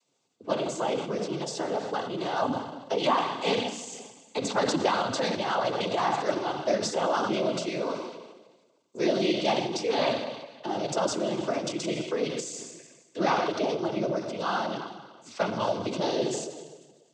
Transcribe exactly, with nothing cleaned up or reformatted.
What it's like with you to sort of let me know. But yeah, it's it's hard to balance right now. I think after a month or so, I'll be able to really get into it. Um, it's also really important to take breaks throughout the day when you're working on from home because